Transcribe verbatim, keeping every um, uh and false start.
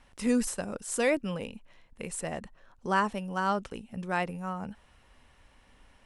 "Do so, certainly," they said, laughing loudly and riding on.